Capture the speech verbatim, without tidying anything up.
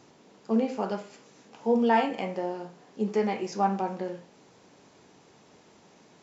only for the home line and the internet is one bundle